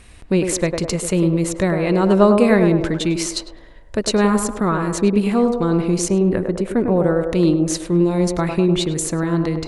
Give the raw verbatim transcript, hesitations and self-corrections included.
We expected to see in Miss Berry another vulgarian produced, but to our surprise we beheld one who seemed of a different order of beings from those by whom she was surrounded.